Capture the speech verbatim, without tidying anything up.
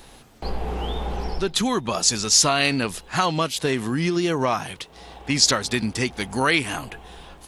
The tour bus is a sign of how much they've really arrived. These stars didn't take the Greyhound.